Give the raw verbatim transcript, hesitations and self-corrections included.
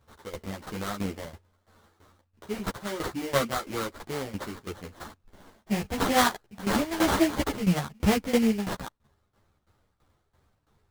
Afghan Army there. Please tell us more about your experiences with it. 私は自分の選択には対等にいました。